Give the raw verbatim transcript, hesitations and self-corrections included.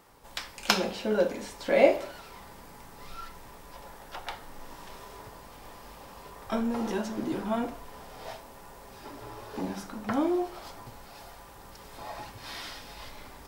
Make sure that it's straight. And then just with your hand, just go down.